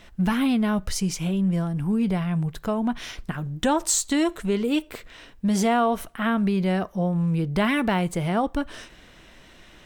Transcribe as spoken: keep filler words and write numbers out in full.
waar je nou precies heen wil en hoe je daar moet komen. Nou, dat stuk wil ik mezelf aanbieden om je daarbij te helpen.